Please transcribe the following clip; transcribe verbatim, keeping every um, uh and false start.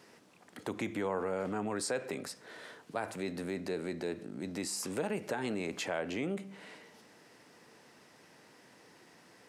to keep your uh, memory settings. But with, with, with, with this very tiny charging,